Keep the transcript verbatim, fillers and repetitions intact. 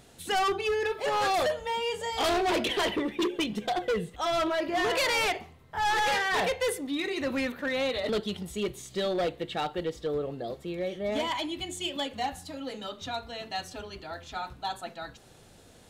So beautiful! It looks amazing! Oh my god, it really does! Oh my god! Look at it! Ah. Look, at, look at this beauty that we have created. Look, you can see it's still like the chocolate is still a little melty right there. Yeah, and you can see like that's totally milk chocolate, that's totally dark chocolate, that's like dark